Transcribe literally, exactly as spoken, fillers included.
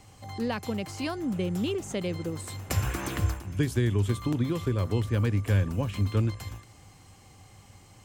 La conexión de mil cerebros. Desde los estudios de La Voz de América en Washington,